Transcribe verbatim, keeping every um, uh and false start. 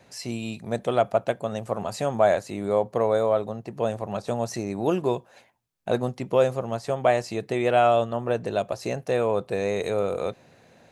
si meto la pata con la información, vaya, si yo proveo algún tipo de información o si divulgo algún tipo de información, vaya, si yo te hubiera dado nombres de la paciente o te o